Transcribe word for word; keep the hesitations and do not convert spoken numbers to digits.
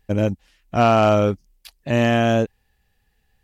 And then, uh, and